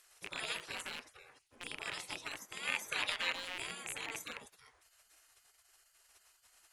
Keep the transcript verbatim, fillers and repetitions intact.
باید رزرو کرد. دیوار شکسته سال آینده زمستانی